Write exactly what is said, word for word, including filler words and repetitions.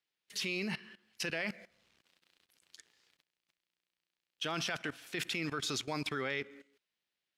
fifteen today. John chapter fifteen, verses one through eight.